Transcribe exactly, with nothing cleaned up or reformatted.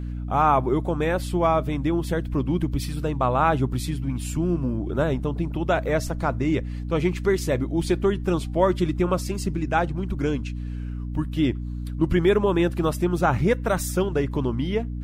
Ah, eu começo a vender um certo produto, eu preciso da embalagem, eu preciso do insumo, né? Então tem toda essa cadeia. Então a gente percebe, o setor de transporte ele tem uma sensibilidade muito grande, porque no primeiro momento que nós temos a retração da economia,